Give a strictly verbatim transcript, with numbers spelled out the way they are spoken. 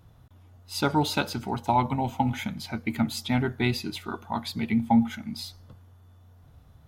Several sets of orthogonal functions have become standard bases for approximating functions.